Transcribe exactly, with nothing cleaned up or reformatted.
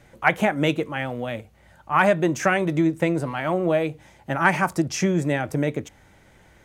I can't make it my own way. I have been trying to do things in my own way, and I have to choose now to make a